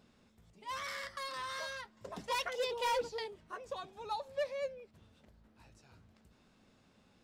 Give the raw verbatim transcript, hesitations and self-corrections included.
Ah! Weg hier, Kerlchen! Hans, wo laufen wir hin? Alter.